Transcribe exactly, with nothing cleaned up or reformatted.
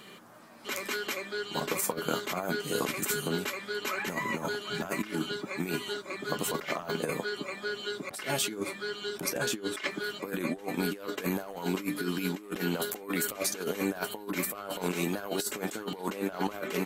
Motherfucker, I'm ill, you feel me? No, no, not you, me. Motherfucker, I'm ill. Pistachios, pistachios. But it woke me up and now I'm legally wielding a forty-five, still in that forty-five only. Now it's twin turbo, then I'm rapping.